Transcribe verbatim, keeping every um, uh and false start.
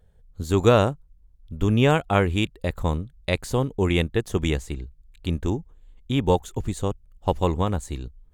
যোগা দুনিয়াৰ আৰ্হিত এখন একচন-অৰিয়েণ্টেড ছবি আছিল, কিন্তু ই বক্স অফিচত সফল হোৱা নাছিল।